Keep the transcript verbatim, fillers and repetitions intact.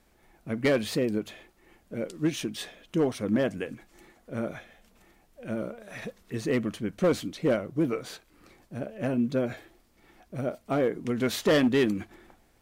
I'm glad to say that uh, Richard's daughter, Madeline, uh, uh, is able to be present here with us. Uh, and uh, uh, I will just stand in